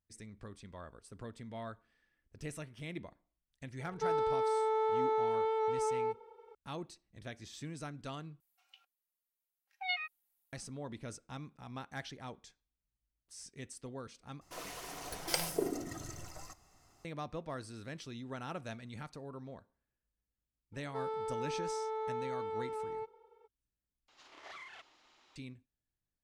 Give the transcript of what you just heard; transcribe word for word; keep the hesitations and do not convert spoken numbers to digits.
tasting protein bar ever. It's the protein bar that tastes like a candy bar. And if you haven't tried the Puffs, you are missing out. In fact, as soon as I'm done, I some more because I'm I'm actually out. It's, it's the worst. I'm the thing about Built Bars is eventually you run out of them and you have to order more. They are delicious and they are great for you.